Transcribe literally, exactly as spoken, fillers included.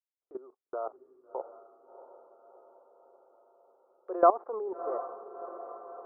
to the full. But it also means this.